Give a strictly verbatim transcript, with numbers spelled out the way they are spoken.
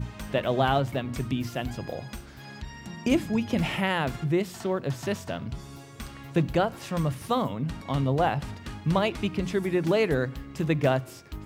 that allows them to be sensible. If we can have this sort of system, the guts from a phone on the left might be contributed later to the guts